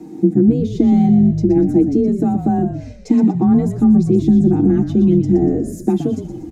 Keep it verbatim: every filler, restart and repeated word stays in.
information, to bounce ideas off of, to have honest conversations about matching into specialty.